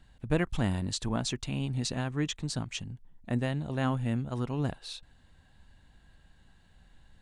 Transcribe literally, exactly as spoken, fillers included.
A better plan is to ascertain his average consumption and then allow him a little less.